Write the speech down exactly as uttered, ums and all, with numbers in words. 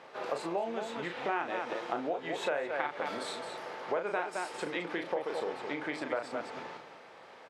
As long as you plan it and what you say happens, whether that's to increase profits or increase investment,